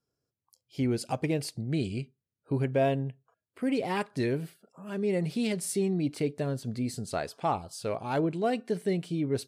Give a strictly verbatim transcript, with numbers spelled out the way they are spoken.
he was up against me, who had been pretty active. I mean, and he had seen me take down some decent-sized pots, so I would like to think he res-